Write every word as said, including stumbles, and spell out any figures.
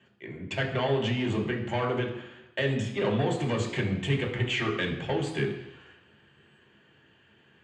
And technology is a big part of it. And, you know, most of us can take a picture and post it.